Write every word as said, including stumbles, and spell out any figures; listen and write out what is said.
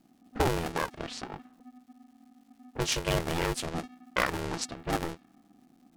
bullying that person. And she gave the answer that Adam was to give her.